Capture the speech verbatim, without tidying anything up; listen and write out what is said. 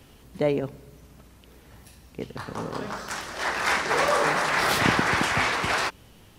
Dale. Get it.